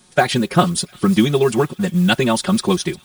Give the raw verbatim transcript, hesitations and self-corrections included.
satisfaction that comes from doing the Lord's work that nothing else comes close to.